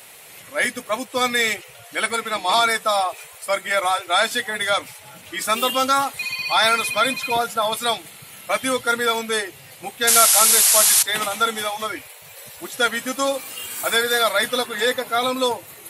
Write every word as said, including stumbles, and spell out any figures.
రైతు ప్రభుత్వాన్ని నెలకొల్పిన మహానేత స్వర్గీయ రాజశేఖర రెడ్డి గారు. ఈ సందర్భంగా ఆయనను స్మరించుకోవాల్సిన అవసరం ప్రతి ఒక్కరి మీద ఉంది. ముఖ్యంగా కాంగ్రెస్ పార్టీ శ్రేణులందరి మీద ఉన్నది. ఉచిత విద్యుత్, అదేవిధంగా రైతులకు ఏకకాలంలో